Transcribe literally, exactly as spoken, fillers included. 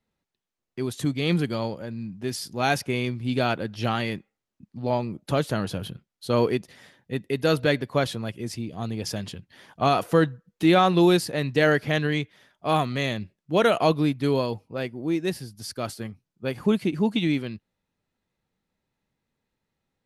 it was two games ago, and this last game he got a giant long touchdown reception. So it it it does beg the question, like, is he on the ascension? Uh, for Dion Lewis and Derrick Henry, oh man, what an ugly duo! Like we, this is disgusting. Like who could who could you even?